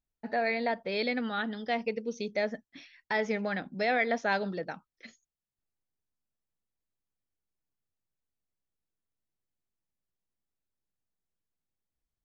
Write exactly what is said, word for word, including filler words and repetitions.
Hasta ver en la tele nomás, nunca es que te pusiste a, a decir, bueno, voy a ver la saga completa.